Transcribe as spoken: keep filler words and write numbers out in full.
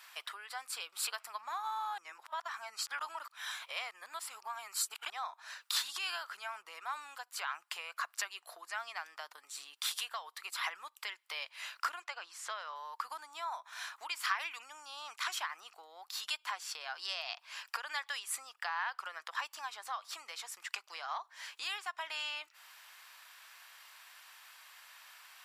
돌잔치 엠씨 같은 거 많이 마다하는 시들렁거리고 에 늦어서 요강하는 시들은요 기계가 그냥 내 맘 같지 않게 갑자기 고장이 난다든지 기계가 어떻게 잘못될 때 그런 때가 있어요. 그거는요 우리 사일육육님 탓이 아니고 기계 탓이에요. 예, 그런 날 또 있으니까 그런 날 또 화이팅 하셔서 힘내셨으면 좋겠고요. 이일사팔님